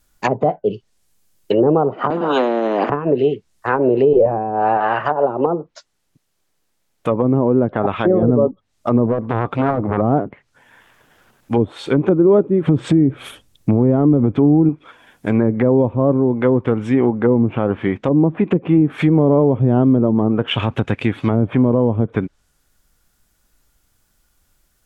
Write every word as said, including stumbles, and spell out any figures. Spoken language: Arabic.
هتقل. انما الحر آه، هعمل ايه هعمل ايه آه، هقلع ملط. طب انا هقول لك على حاجه. هتشوي انا برضه. انا برضه هقنعك بالعقل. بص، انت دلوقتي في الصيف، ويا عم بتقول ان الجو حر والجو تلزيق والجو مش عارف ايه. طب ما في تكييف، في مراوح يا عم. لو ما عندكش حتى تكييف، ما في مراوح اكتر.